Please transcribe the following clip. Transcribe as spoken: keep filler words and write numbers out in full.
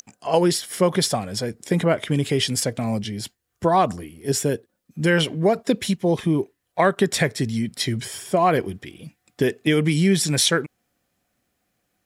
always focused on as I think about communications technologies broadly is that there's what the people who architected YouTube thought it would be, that it would be used in a certain